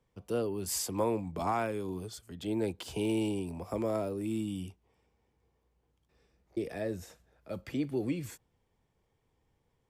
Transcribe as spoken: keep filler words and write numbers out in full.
I thought it was Simone Biles, Regina King, Muhammad Ali. As a people, we've